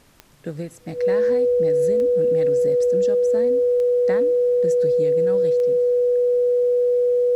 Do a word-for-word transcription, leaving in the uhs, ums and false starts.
Du willst mehr Klarheit, mehr Sinn und mehr du selbst im Job sein? Dann bist du hier genau richtig.